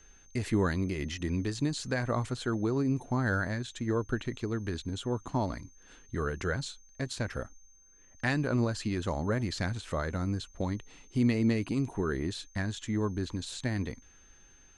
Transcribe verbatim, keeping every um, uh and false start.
If you are engaged in business, that officer will inquire as to your particular business or calling, your address, et cetera. And unless he is already satisfied on this point, he may make inquiries as to your business standing.